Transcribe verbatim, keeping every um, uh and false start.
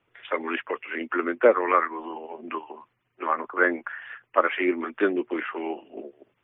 estamos dispostos a implementar ao largo do, do, do ano que ven para seguir mantendo pois o, o